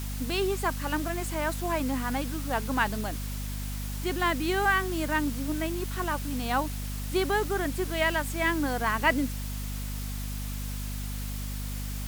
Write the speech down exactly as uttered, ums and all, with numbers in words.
बे हिसाब खालामग्रानि सायाव सहायनो हानाय गोहोआ गोमादोंमोन, जेब्ला बियो आंनि रां दिहुन्नायनि फाला फैनायाव जेबो गोरोन्थि गैयालासे आंनो रागा दिन्थि